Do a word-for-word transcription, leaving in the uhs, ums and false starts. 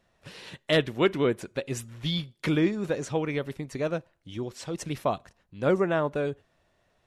Ed Woodward, that is the glue that is holding everything together. You're totally fucked. No Ronaldo,